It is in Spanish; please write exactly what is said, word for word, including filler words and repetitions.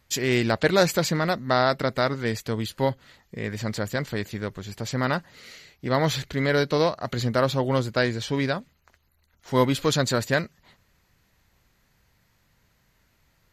Eh, la perla de esta semana va a tratar de este obispo eh, de San Sebastián, fallecido pues esta semana, y vamos primero de todo a presentaros algunos detalles de su vida. Fue obispo de San Sebastián